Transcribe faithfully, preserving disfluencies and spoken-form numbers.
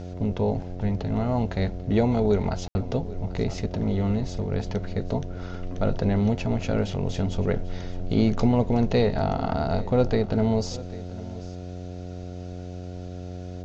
punto treinta y nueve, aunque yo me voy a ir más alto, ok, siete millones sobre este objeto para tener mucha mucha resolución sobre él. Y como lo comenté, uh, acuérdate que tenemos